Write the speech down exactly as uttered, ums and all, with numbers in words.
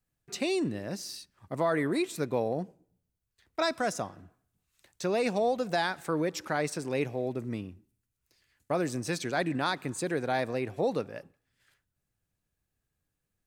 attain this, I've already reached the goal, but I press on to lay hold of that for which Christ has laid hold of me. Brothers and sisters, I do not consider that I have laid hold of it,